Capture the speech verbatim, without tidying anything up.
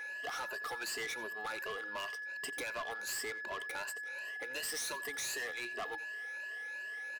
have a conversation with Michael and Matt together on the same podcast, and this is something certainly that will